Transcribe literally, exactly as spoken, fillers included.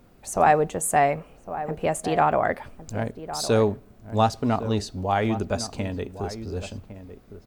So I would just say M P S D dot org. All right. So last but not least, why are you the best candidate for this position?